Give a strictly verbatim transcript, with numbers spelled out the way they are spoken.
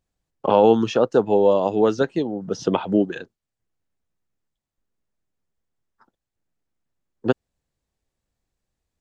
هو مش اطيب، هو هو ذكي بس محبوب يعني.